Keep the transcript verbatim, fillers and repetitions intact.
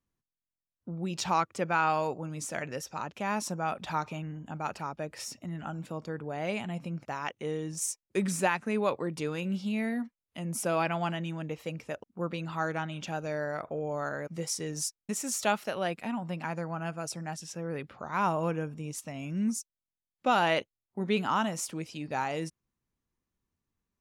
we talked about when we started this podcast about talking about topics in an unfiltered way. And I think that is exactly what we're doing here. And so I don't want anyone to think that we're being hard on each other, or this is this is stuff that, like, I don't think either one of us are necessarily proud of these things, but we're being honest with you guys.